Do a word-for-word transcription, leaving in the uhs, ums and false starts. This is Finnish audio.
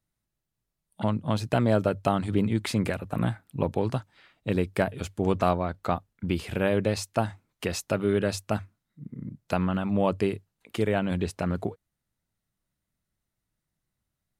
on, on sitä mieltä, että tämä on hyvin yksinkertainen lopulta. Eli jos puhutaan vaikka vihreydestä, kestävyydestä, tämmöinen muotikirjan yhdistelmä kuin